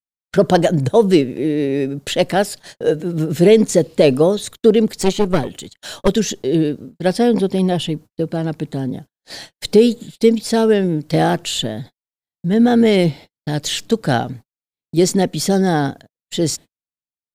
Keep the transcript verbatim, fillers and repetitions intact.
propagandowy przekaz w ręce tego, z którym chce się walczyć. Otóż wracając do tej naszej, do pana pytania, w, tej, w tym całym teatrze my mamy, teatr sztuka jest napisana przez